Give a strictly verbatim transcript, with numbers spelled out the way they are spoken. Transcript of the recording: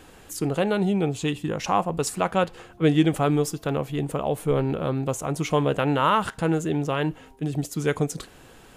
zu den Rändern hin, dann stehe ich wieder scharf, aber es flackert. Aber in jedem Fall muss ich dann auf jeden Fall aufhören, ähm, was anzuschauen, weil danach kann es eben sein, wenn ich mich zu sehr konzentriere,